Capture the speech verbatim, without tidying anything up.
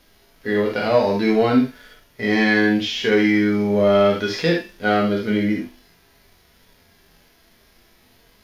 figure what the hell, I'll do one and show you uh, this kit. Um, as many of you